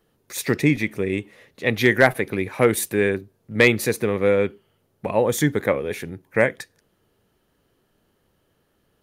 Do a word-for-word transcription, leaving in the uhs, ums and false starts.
strategically and geographically host the main system of a, well, a super coalition, correct?